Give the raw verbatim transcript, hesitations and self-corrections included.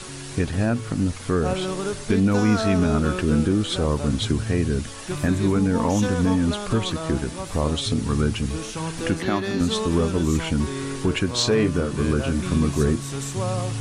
It had from the first been no easy matter to induce sovereigns who hated and who in their own dominions persecuted the Protestant religion to countenance the revolution which had saved that religion from a great